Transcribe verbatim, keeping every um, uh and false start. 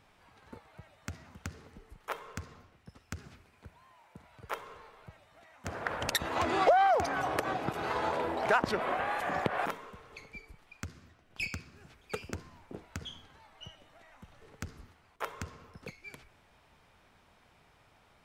Gotcha.